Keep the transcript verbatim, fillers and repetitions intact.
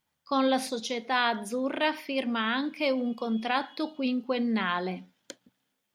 Con la società azzurra firma anche un contratto quinquennale.